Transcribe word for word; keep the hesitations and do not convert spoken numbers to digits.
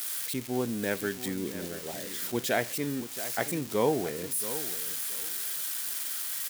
people would never do in their life, which I can I can go with.